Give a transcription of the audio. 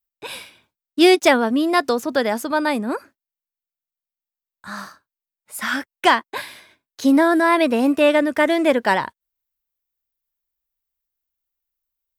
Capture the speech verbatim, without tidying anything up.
ゆうちゃんはみんなと外で遊ばないの？あ、そっか。昨日の雨で園庭がぬかるんでるから。